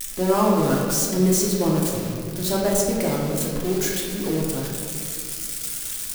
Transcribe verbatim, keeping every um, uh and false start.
There are works, and this is one of them, that are best begun with the portrait of the author.